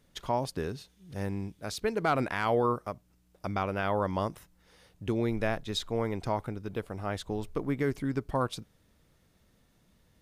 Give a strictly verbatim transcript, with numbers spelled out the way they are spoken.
cost is. And I spend about an hour, uh, about an hour a month doing that, just going and talking to the different high schools. But we go through the parts of